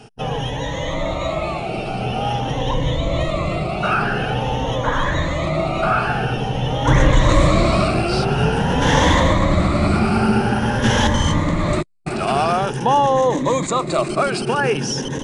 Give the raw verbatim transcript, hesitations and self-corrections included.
Darth Maul moves up to first place.